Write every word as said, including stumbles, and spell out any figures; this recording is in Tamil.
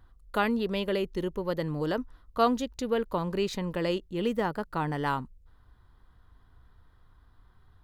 கண் இமைகளைத் திருப்புவதன் மூலம் கான்ஜுன்டிவல் காங்க்ரீஷன்களை எளிதாகக் காணலாம்.